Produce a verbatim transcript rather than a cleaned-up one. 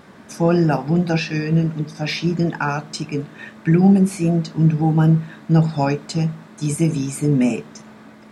voller wunderschönen und verschiedenartigen Blumen sind und wo man noch heute diese Wiesen mäht.